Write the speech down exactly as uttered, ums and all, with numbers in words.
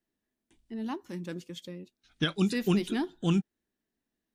eine Lampe hinter mich gestellt. Ja, und, und, nicht, ne? und